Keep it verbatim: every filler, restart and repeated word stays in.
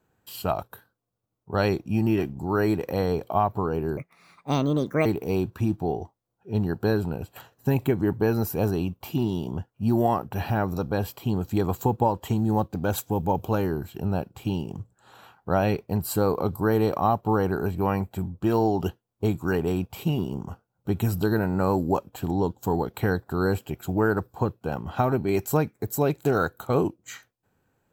suck, right? You need a grade A operator. And you need grade A people in your business. Think of your business as a team. You want to have the best team. If you have a football team, you want the best football players in that team, right? And so a grade A operator is going to build a grade A team because they're going to know what to look for, what characteristics, where to put them, how to be. It's like, it's like they're a coach.